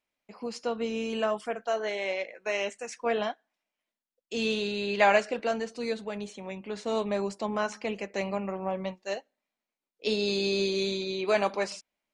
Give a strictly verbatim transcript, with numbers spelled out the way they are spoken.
Justo vi la oferta de, de esta escuela y la verdad es que el plan de estudio es buenísimo, incluso me gustó más que el que tengo normalmente. Y bueno, pues